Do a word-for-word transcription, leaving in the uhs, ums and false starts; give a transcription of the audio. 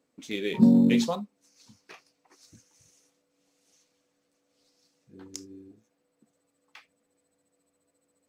G D. Next one.